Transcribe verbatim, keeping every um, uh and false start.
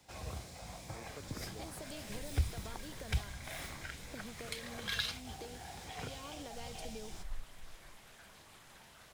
ऐसे घरनि तबाही कंदा, तंहिं करे मूं घरनि ते प्यार लॻाए छॾियो।